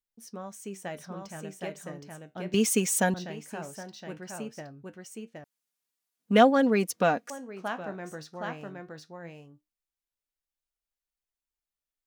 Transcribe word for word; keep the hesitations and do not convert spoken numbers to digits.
Small seaside Small hometown seaside of Gibson on B C's Sunshine, B C's Coast Sunshine would receive Coast them. Would receive them. No one reads books. One reads Clap books. remembers worrying. Clap remembers worrying.